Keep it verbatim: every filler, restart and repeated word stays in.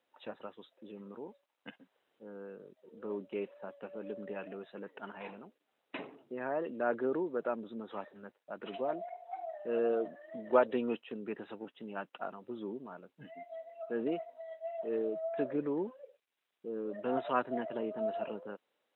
አስራ ሶስት ጀምሮ በውጊያ የተሳተፈ ልምድ ያለው የሰለጠነ ኃይል ነው። ይህ ኃይል ለሀገሩ በጣም ብዙ መስዋዕትነት አድርጓል። ጓደኞችን ቤተሰቦችን ያጣ ነው ብዙ ማለት ነው። ስለዚህ ትግሉ በመስዋዕትነት ላይ የተመሰረተ